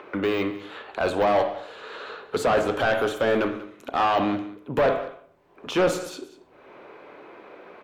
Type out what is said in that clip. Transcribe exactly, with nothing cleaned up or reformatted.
being as well, besides the Packers fandom. Um, but just